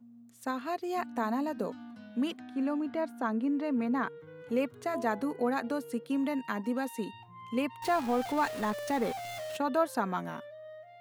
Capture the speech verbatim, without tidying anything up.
ᱥᱟᱦᱟᱨ ᱨᱮᱭᱟᱜ ᱛᱟᱱᱟᱞᱟ ᱫᱚ ᱢᱤᱫ ᱠᱤᱞᱳᱢᱤᱴᱟᱨ ᱥᱟᱹᱜᱤᱧ ᱨᱮ ᱢᱮᱱᱟᱜ ᱞᱮᱯᱪᱟ ᱡᱟᱹᱫᱩ ᱚᱲᱟᱜ ᱫᱚ ᱥᱤᱠᱤᱢ ᱨᱮᱱ ᱟᱹᱫᱤᱵᱟᱹᱥᱤ ᱞᱮᱯᱪᱟ ᱦᱚᱲ ᱠᱚᱣᱟᱜ ᱞᱟᱠᱪᱟᱨ ᱮ ᱥᱚᱫᱚᱨ ᱥᱟᱢᱟᱝᱼᱟ ᱾